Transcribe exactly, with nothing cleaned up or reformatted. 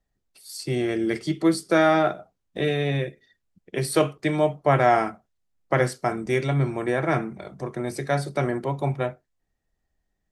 Si el equipo está, eh, es óptimo para, para expandir la memoria RAM, porque en este caso también puedo comprar.